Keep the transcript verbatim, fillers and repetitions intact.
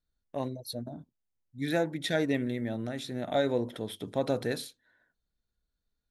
Ondan sonra güzel bir çay demleyeyim yanına. İşte ayvalık tostu, patates.